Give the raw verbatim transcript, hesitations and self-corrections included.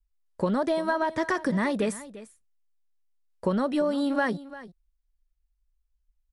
この電話は高くないです。この病院は